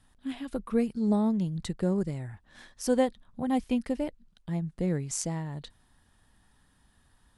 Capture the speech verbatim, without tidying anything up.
I have a great longing to go there, so that when I think of it, I am very sad.